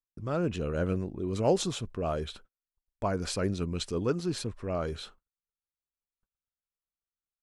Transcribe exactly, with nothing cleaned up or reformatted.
The manager evidently was also surprised by the signs of Mister Lindsay's surprise.